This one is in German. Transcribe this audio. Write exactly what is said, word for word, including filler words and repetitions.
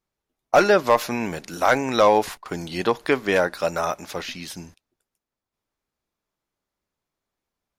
Alle Waffen mit Langlauf können jedoch Gewehrgranaten verschießen.